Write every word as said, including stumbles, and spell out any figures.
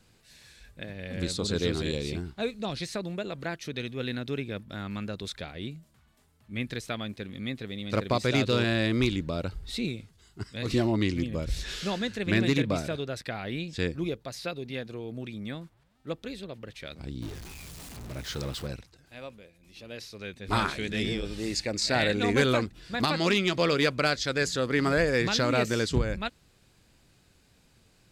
Eh, visto Serena se, ieri. Sì. Eh? No, c'è stato un bel abbraccio dei due allenatori che ha mandato Sky mentre stava inter- mentre veniva tra intervistato. Tra Paperito e Milibar. Sì. Lo chiamo Milibar. No, mentre veniva Mendilibar. intervistato da Sky, sì. Lui è passato dietro Mourinho, l'ho preso e l'ho abbracciato. Aia. Abbraccio della suerte. Eh vabbè, dice adesso te, te faccio vedere io. Devi scansare eh, lì. No, ma, infatti, ma, infatti... ma Mourinho poi lo riabbraccia adesso prima di ci avrà è... delle sue. Ma...